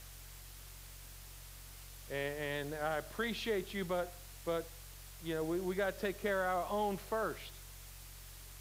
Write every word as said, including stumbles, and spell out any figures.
And, and I appreciate you, but, but you know, we, we got to take care of our own first.